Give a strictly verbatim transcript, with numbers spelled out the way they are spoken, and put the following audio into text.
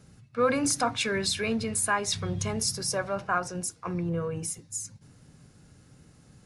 Protein structures range in size from tens to several thousand amino acids.